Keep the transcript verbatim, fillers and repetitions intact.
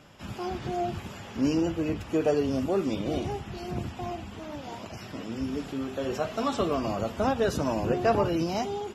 நீங்க கியூட்டா இருக்கீங்க போல்மி. நீங்க கியூட்டா சத்தமா சொல்லணும், சத்தமா பேசணும். வெக்கப்படுறீங்க.